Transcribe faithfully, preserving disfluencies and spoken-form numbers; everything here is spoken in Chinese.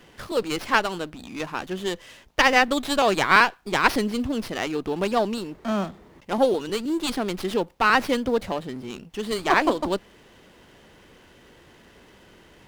特别恰当的比喻哈，就是大家都知道牙牙神经痛起来有多么要命，嗯，然后我们的阴蒂上面其实有八千多条神经，就是牙有多